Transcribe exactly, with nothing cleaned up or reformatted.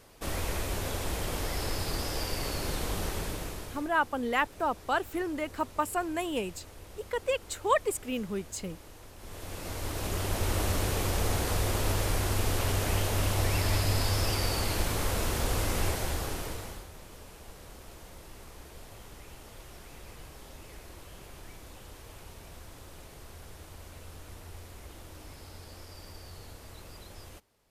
हमरा अपन लैपटॉप पर फिल्म देखब पसन्द नहि अछि। ई कतेक छोट स्क्रीन होइत छै।